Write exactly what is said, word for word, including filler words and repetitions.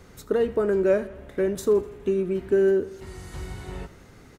Subscribe பண்ணுங்க ட்ரெண்ட்ஸோ டிவிக்கு.